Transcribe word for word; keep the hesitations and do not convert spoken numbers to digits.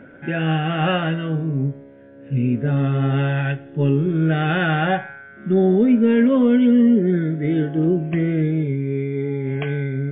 தியானம் செய்தால் பொல்லா நோய்களோடு விடுமே.